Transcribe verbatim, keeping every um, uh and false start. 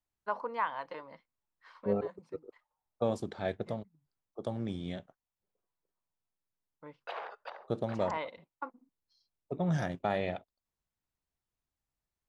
แล้วคุณอย่างอะเจอไหมเพื่อนเนอะจริงก็สุดท้ายก็ต้องก็ต้องหนีอ่ะเว้ยก็ต้องแบใช่บก็ต้องหายไปอ่ะ